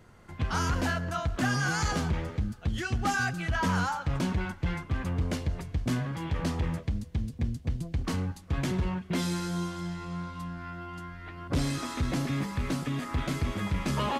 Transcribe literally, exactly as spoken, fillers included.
I have no doubt you work it out.